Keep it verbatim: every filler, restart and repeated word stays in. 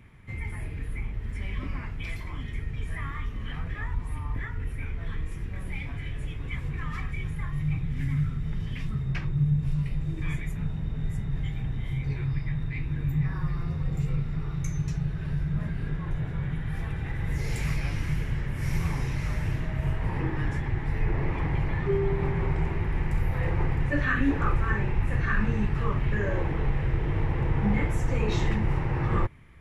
Next station